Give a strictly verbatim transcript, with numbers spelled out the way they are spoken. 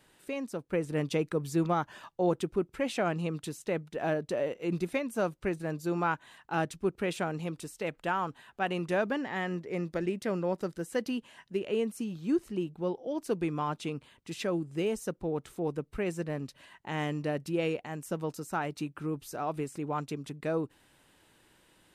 defense of President Jacob Zuma, or to put pressure on him to step uh, to, in defense of President Zuma uh, to put pressure on him to step down. But in Durban and in Ballito, north of the city, the A N C Youth League will also be marching to show their support for the president, and uh, D A and civil society groups obviously want him to go.